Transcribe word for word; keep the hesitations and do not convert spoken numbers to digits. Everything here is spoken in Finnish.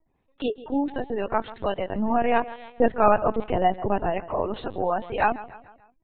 kuusitoista–kaksikymmentävuotiaita nuoria, jotka ovat opiskelleet kuvataidekoulussa vuosia.